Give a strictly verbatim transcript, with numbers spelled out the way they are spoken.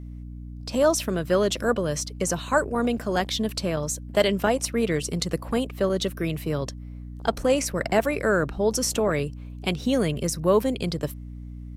Tales from a Village Herbalist is a heartwarming collection of tales that invites readers into the quaint village of Greenfield, a place where every herb holds a story and healing is woven into the